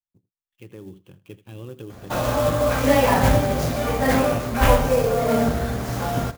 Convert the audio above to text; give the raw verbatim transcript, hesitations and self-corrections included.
¿Qué te gusta? ¿Qué, ¿A dónde te gustaría ir?